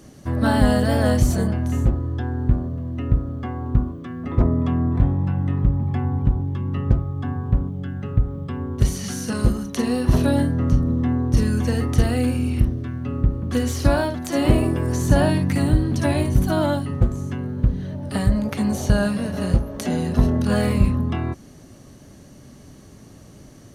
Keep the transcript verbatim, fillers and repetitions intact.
My adolescence. This is so different to the day. Disrupting second-rate thoughts and conservative play.